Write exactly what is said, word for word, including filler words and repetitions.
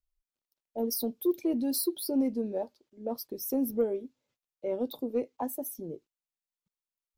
Elles sont toutes les deux soupçonnées de meurtre lorsque Sainsbury est retrouvé assassiné.